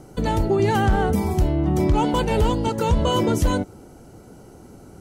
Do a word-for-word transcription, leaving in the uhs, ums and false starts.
Nanguya, kombo nelonga kombo bosan.